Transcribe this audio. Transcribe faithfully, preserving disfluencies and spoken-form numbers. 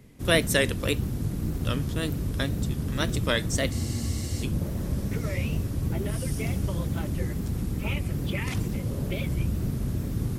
Quite excited to play. I'm, I'm actually quite excited. Great. Another Deadbolt hunter. Handsome Jackson is busy.